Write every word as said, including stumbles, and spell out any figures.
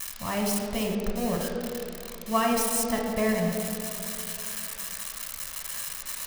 Why is the babe poor? Why is the step barren?